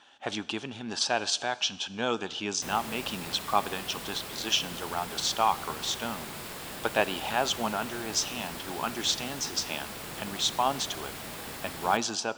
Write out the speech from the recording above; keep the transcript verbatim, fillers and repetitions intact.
Have you given him the satisfaction to know that he is not making his providential dispositions around a stock or a stone, but that he has one under his hand who understands his hand and responds to it, and rises up